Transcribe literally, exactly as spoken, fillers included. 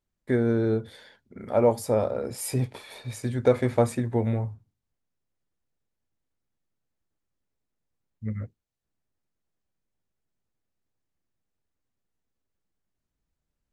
que, alors ça, c'est, c'est tout à fait facile pour moi. Ouais.